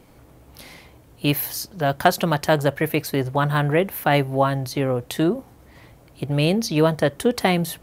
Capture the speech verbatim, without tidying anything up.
If the customer tags a prefix with one hundred five one zero two, it means you want a two times